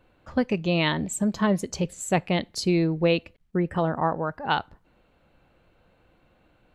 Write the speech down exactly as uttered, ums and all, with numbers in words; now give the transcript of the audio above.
click again. Sometimes it takes a second to wake recolor artwork up.